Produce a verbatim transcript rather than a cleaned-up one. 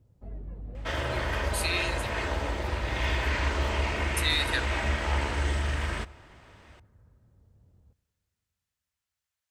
Sí, sí, es cierto.